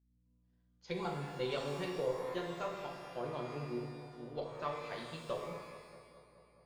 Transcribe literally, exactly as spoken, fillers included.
請問你有冇聽過印洲塘海岸公園古惑洲睇必道？